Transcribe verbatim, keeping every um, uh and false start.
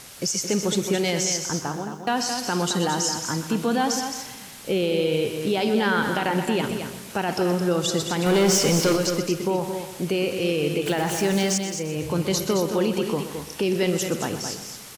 Existen posiciones antagónicas, estamos en las antípodas eh, y hay una garantía para todos los españoles en todo este tipo de eh, declaraciones de contexto político que vive nuestro país.